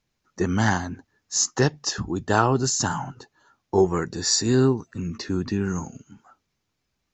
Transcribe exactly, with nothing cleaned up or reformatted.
The man stepped without a sound over the sill into the room.